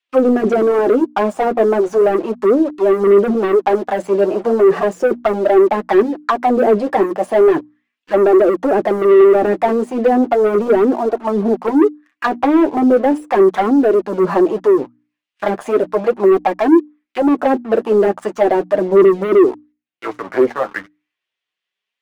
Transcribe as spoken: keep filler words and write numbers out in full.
lima Januari, pasal pemakzulan itu yang menuduh mantan presiden itu menghasut pemberontakan akan diajukan ke Senat. Lembaga itu akan menyelenggarakan sidang pengadilan untuk menghukum atau membebaskan Trump dari tuduhan itu. Fraksi Republik mengatakan Demokrat bertindak secara terburu-buru.